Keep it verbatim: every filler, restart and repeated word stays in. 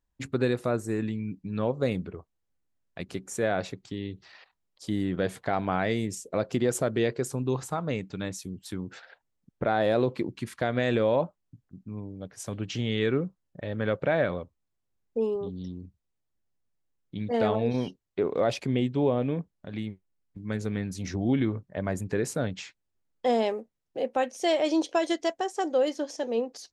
gente poderia fazer ele em em novembro. Aí o que que você acha que, que vai ficar mais? Ela queria saber a questão do orçamento, né? Se, se para ela o que, o que ficar melhor no- na questão do dinheiro é melhor para ela. Sim, E é, eu então acho. eu, eu acho que meio do ano, ali mais ou menos em julho, é mais interessante. É, é, pode ser. A gente pode até passar dois orçamentos